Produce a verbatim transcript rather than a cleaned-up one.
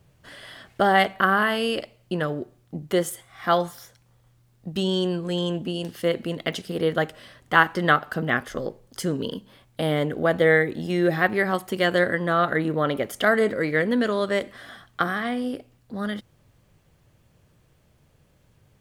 But I, you know, this health, being lean, being fit, being educated, like that did not come natural to me. And whether you have your health together or not, or you want to get started or you're in the middle of it, I wanted